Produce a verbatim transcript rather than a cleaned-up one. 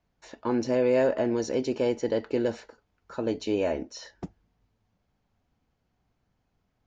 Ontario and was educated at Guelph Collegiate.